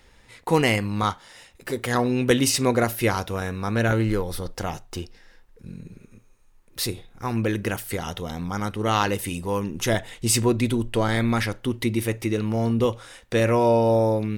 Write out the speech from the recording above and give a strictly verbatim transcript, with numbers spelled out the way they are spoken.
con Emma, che, che ha un bellissimo graffiato. Emma, meraviglioso a tratti. Sì, ha un bel graffiato Emma, naturale, figo, cioè gli si può di tutto a Emma, c'ha tutti i difetti del mondo, però